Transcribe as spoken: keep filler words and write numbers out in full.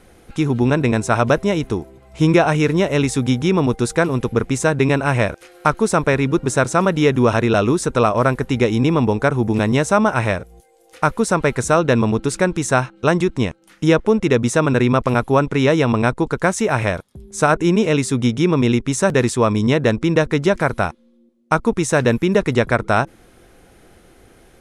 hubungan dengan sahabatnya itu. Hingga akhirnya Lee Sugigi memutuskan untuk berpisah dengan Aher. Aku sampai ribut besar sama dia dua hari lalu setelah orang ketiga ini membongkar hubungannya sama Aher. Aku sampai kesal dan memutuskan pisah, lanjutnya. Ia pun tidak bisa menerima pengakuan pria yang mengaku kekasih Aher. Saat ini Lee Sugigi memilih pisah dari suaminya dan pindah ke Jakarta. Aku pisah dan pindah ke Jakarta.